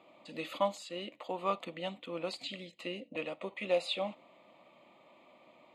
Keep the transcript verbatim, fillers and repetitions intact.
des Français provoque bientôt l'hostilité de la population.